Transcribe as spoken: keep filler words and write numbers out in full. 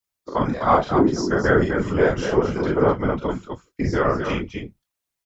So on the atom is very influential in the development of, of physiology.